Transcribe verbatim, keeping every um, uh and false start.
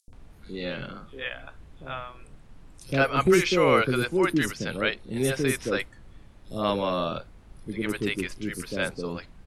Yeah. Yeah. Um, yeah I'm, I'm pretty sure because it's forty-three percent, right? In the essay, it's like, um, uh, the give or take is three percent, so like